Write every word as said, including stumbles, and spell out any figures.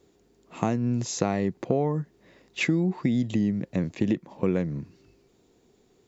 Han Sai Por Choo Hwee Lim and Philip Hoalim